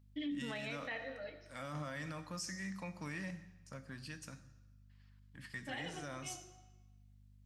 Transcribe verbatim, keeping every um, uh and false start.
E Manhã, não, tarde e noite. aham, e não consegui concluir, tu acredita? Eu fiquei Sério, três mas por anos. quê?